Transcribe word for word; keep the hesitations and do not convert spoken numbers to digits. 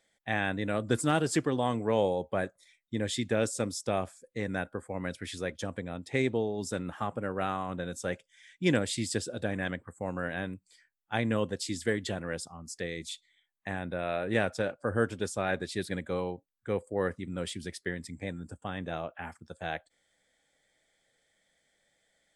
And, you know, that's not a super long role, but, you know, she does some stuff in that performance where she's like jumping on tables and hopping around. And it's like, you know, she's just a dynamic performer. And I know that she's very generous on stage. And uh, yeah, to, for her to decide that she was going to go go forth, even though she was experiencing pain, and to find out after the fact.